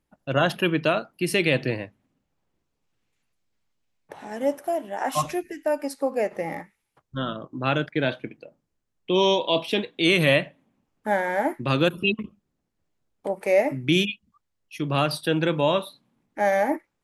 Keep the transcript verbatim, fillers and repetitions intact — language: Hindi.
राष्ट्रपिता किसे कहते हैं? भारत का ऑप- राष्ट्रपिता किसको कहते हैं? हाँ, भारत के राष्ट्रपिता। तो ऑप्शन ए है हाँ। भगत सिंह। ओके। बी सुभाष चंद्र बोस। हाँ।